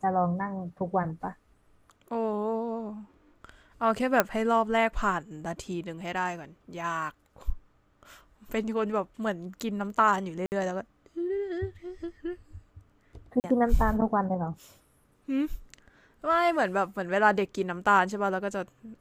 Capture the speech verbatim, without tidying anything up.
จะลองนั่งทุกวันปะโอ้เอาแค่แบบให้รอบแรกผ่านนาทีหนึ่งให้ได้ก่อนยากเป็นคนแบบเหมือนกินน้ำตาลอยู่เรื่อยๆแล้วก็คือกินน้ำตาลทุกวันเลยเหรอหืมไม่เหมือนแบบเหมือนเวลาเด็กกินน้ำตาลใช่ป่ะแล้วก็จะ